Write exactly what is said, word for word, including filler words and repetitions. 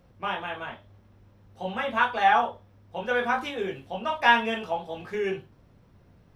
ไม่ไม่ไม่ผมไม่พักแล้วผมจะไปพักที่อื่นผมต้องการเงินของผมคืน